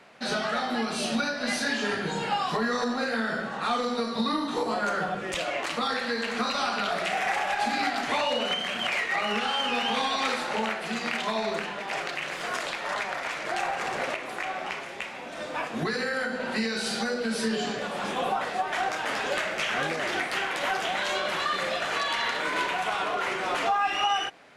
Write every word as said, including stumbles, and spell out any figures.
I've come to a split decision for your winner out of the blue corner, Martin Kalata, Team Poland. A round of applause for Team Poland. Winner via split decision.